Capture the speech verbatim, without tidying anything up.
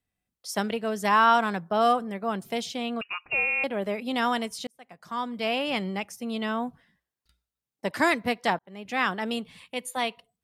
somebody goes out on a boat and they're going fishing with a kid or they're, you know, and it's just like a calm day. And next thing you know, the current picked up and they drowned. I mean, it's like